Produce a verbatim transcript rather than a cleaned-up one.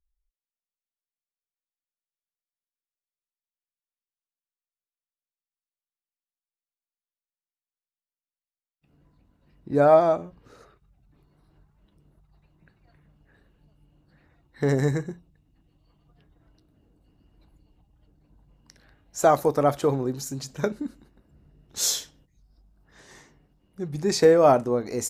Ya. Sen fotoğrafçı olmalıymışsın cidden. Bir de şey vardı bak,